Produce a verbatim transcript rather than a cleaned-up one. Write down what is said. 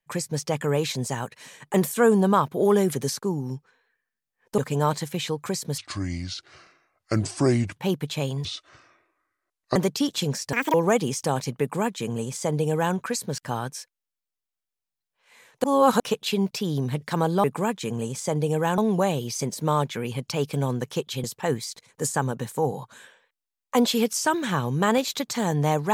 Christmas decorations out and thrown them up all over the school. Looking artificial Christmas trees and frayed paper chains. And the teaching staff already started begrudgingly sending around Christmas cards. The poor kitchen team had come along begrudgingly sending around a long way since Marjorie had taken on the kitchen's post the summer before, and she had somehow managed to turn their